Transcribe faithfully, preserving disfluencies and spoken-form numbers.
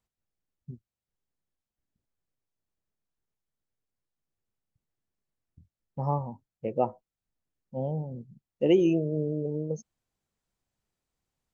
Ồ, thiệt không? Ừ. Để đi.